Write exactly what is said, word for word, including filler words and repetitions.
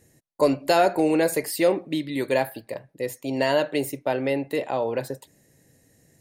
Contaba con una sección bibliográfica, destinada principalmente a obras extranjeras.